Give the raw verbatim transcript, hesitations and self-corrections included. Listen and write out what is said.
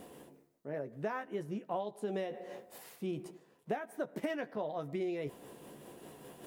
right? Like that is the ultimate feat. That's the pinnacle of being a